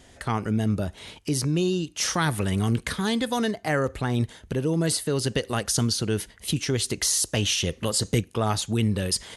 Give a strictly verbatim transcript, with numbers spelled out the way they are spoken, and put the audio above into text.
can't remember, is me traveling on kind of on an aeroplane, but it almost feels a bit like some sort of futuristic spaceship, lots of big glass windows.